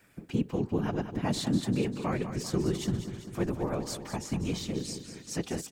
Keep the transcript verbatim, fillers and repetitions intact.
People who have a passion to be a part of the solution for the world's pressing issues, such as